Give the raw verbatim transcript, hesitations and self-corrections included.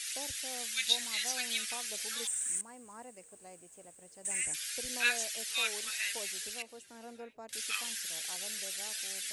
Sper că vom avea un impact de public mai mare decât la edițiile precedente. Primele ecouri pozitive au fost în rândul participanților. Avem deja cu